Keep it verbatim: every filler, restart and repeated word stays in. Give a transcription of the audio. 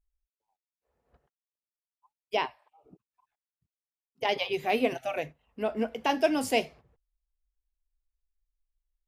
Ya, ya, ya, yo dije, ay, en la torre. No, no, tanto no sé.